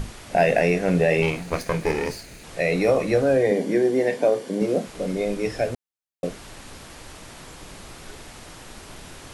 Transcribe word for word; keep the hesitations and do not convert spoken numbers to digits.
Ahí, ahí es donde hay bastante de eso. Eh, yo, yo, me, yo viví en Estados Unidos también diez años.